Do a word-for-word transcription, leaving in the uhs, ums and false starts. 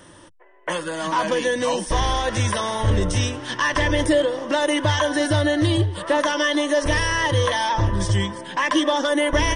I put the new four G's on the G. I tap into the bloody bottoms is underneath. Cause all my niggas got it out the streets. I keep a hundred racks.